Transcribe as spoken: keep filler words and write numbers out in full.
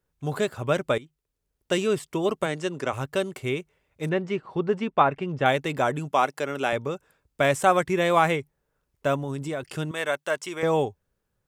मूंखे ख़बर पई त इहो स्टोरु पंहिंजनि ग्राहकनि खे इन्हनि जी ख़ुद जी पार्किंग जाइ ते गाॾियूं पार्क करण लाइ बि पैसा वठी रहियो आहे, त मुंहिंजी अखियुनि में रतु अची वियो।